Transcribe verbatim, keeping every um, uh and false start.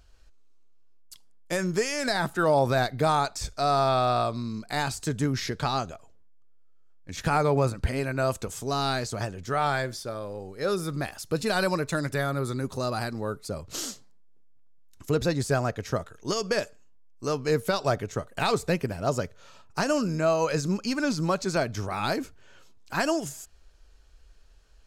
And then after all that, got um, asked to do Chicago. And Chicago wasn't paying enough to fly, so I had to drive. So it was a mess. But, you know, I didn't want to turn it down. It was a new club. I hadn't worked. So Flip said you sound like a trucker. A little bit. A little bit. It felt like a trucker. And I was thinking that. I was like, I don't know. As even as much as I drive, I don't